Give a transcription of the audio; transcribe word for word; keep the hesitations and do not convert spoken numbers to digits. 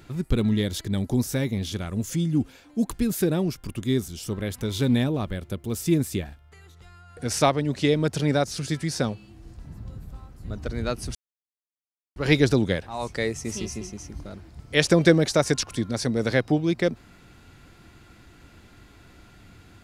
Para mulheres que não conseguem gerar um filho, o que pensarão os portugueses sobre esta janela aberta pela ciência? Sabem o que é maternidade de substituição? Maternidade de substituição? Barrigas de aluguer. Ah, ok, sim, sim, sim, sim, sim, sim, claro. Este é um tema que está a ser discutido na Assembleia da República.